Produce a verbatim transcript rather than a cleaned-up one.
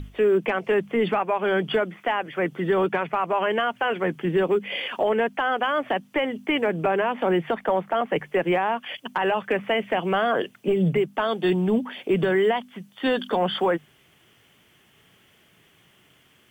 Quand tu sais, je vais avoir un job stable, je vais être plus heureux. Quand je vais avoir un enfant, je vais être plus heureux. On a tendance à pelleter notre bonheur sur les circonstances extérieures, alors que sincèrement, il dépend de nous et de l'attitude qu'on choisit.